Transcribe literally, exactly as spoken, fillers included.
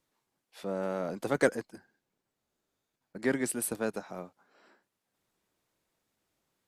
فانت فاكر إت- جرجس لسه فاتح اه.